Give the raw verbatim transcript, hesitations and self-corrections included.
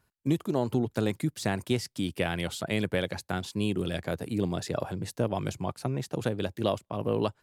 nyt kun on tullut tälleen kypsään keski-ikään, jossa en pelkästään sniiduille ja käytä ilmaisia ohjelmistoja, vaan myös maksan niistä usein vielä tilauspalveluilla,